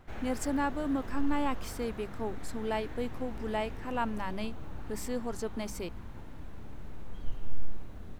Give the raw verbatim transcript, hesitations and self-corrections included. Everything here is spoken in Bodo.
नेर्सोनाबो मोखां नायाखिसै बेखौ सौलाय बैखौ बुलाय खालामनानै होसो हरजोबनायसै.